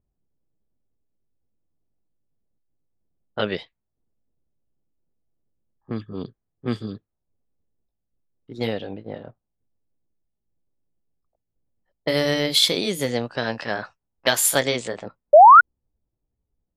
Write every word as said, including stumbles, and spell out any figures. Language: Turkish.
Tabii. Hı hı. Hı hı. Biliyorum, biliyorum. Ee, şey izledim kanka. Gassal'i izledim.